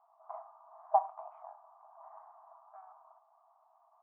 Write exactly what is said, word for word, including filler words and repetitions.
vegetation.